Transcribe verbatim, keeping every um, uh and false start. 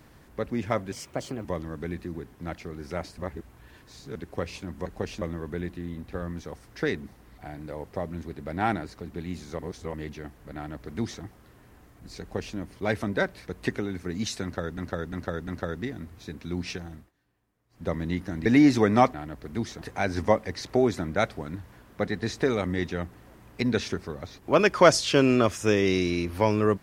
But we have this question of vulnerability with natural disaster. So the question of question of vulnerability in terms of trade and our problems with the bananas, because Belize is also a major banana producer. It's a question of life and death, particularly for the Eastern Caribbean, Caribbean, Caribbean, Caribbean, Saint Lucia and Dominica. And Belize were not a banana producer, as exposed on that one, but it is still a major industry for us. When the question of the vulnerable